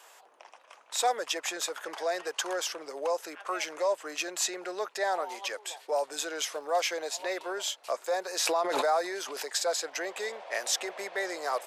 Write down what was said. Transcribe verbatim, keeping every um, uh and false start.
Some Egyptians have complained that tourists from the wealthy Persian Gulf region seem to look down on Egypt, while visitors from Russia and its neighbors offend Islamic values with excessive drinking and skimpy bathing outfits.